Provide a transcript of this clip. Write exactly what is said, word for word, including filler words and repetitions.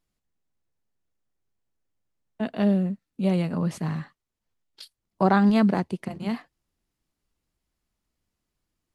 Heeh. Ya, ya nggak usah. Orangnya berarti kan ya.